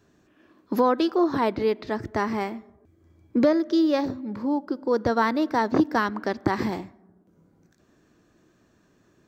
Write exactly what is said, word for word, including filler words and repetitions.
Body को hydrate रखता है, बल्कि यह भूख को दबाने का भी काम करता है।